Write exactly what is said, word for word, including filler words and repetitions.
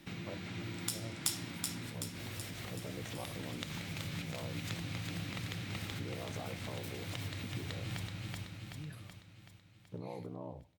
Könnte man nichts machen und nein, Lehrer Seifer und so. Genau, genau.